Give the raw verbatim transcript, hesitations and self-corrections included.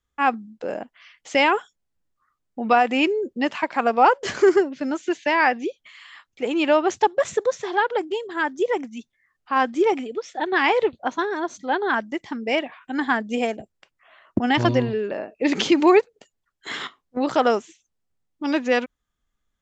نلعب ساعة، وبعدين نضحك على بعض في نص الساعة دي. تلاقيني لو بس، طب بس بص هلعب لك جيم، هعدي لك دي، هعدي لك دي، بص انا عارف اصلا، انا اصلا انا عديتها امبارح، انا هعديها لك. وناخد اه. ال... الكيبورد وخلاص. انا دي